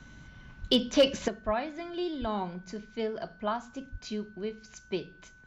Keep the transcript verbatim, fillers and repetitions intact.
It takes surprisingly long to fill a plastic tube with spit.